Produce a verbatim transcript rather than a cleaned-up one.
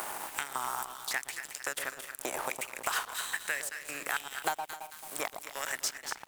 啊，想听的歌全部也会听到。对，嗯啊，那也我很期待。